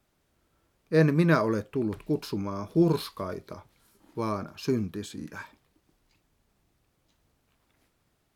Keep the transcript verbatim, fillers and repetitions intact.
En minä ole tullut kutsumaan hurskaita, vaan syntisiä.